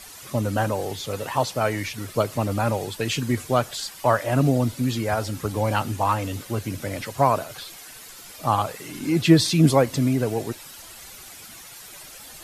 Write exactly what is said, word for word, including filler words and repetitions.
fundamentals, or that house values should reflect fundamentals. They should reflect our animal enthusiasm for going out and buying and flipping financial products. Uh, it just seems like to me that what we're